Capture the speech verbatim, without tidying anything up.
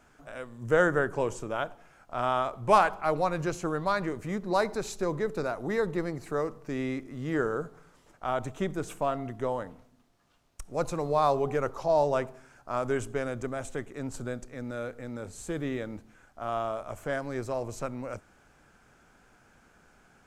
Uh, very, very close to that. Uh, but I wanted just to remind you, if you'd like to still give to that, we are giving throughout the year uh, to keep this fund going. Once in a while, we'll get a call like uh, there's been a domestic incident in the in the city, and uh, a family is all of a sudden